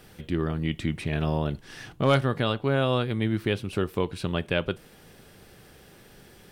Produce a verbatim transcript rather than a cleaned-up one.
do her own YouTube channel. And my wife and I were kind of like, well, maybe if we have some sort of focus, something like that. But